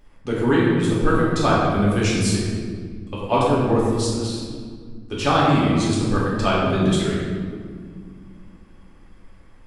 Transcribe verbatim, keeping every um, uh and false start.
The career is the perfect type of inefficiency, of utter worthlessness. The Chinese is the perfect type of industry.